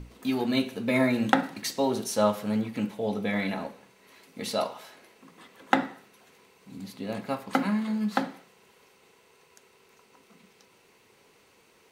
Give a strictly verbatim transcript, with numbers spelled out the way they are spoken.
you will make the bearing expose itself, and then you can pull the bearing out yourself. You just do that a couple times.